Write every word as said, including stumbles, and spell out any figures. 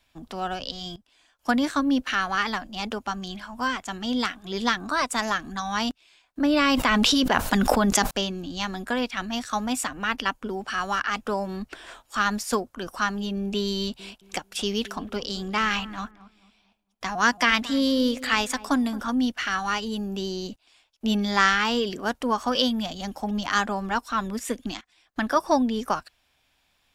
ของตัวเราเองคนที่เขามีภาวะเหล่านี้โดปามีนเขาก็อาจจะไม่หลั่งหรือหลั่งก็อาจจะหลั่งน้อยไม่ได้ตามที่แบบมันควรจะเป็นอย่างเงี้ยมันก็เลยทำให้เขาไม่สามารถรับรู้ภาวะอารมณ์ความสุขหรือความยินดีกับชีวิตของตัวเองได้เนาะแต่ว่าการที่ใครสักคนหนึ่งเขามีภาวะยินดียินร้ายหรือว่าตัวเขาเองเนี่ยยังคงมีอารมณ์และความรู้สึกเนี่ยมันก็คงดีกว่า